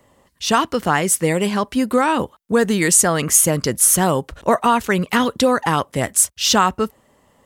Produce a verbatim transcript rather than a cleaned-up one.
Shopify's there to help you grow. Whether you're selling scented soap or offering outdoor outfits, Shopify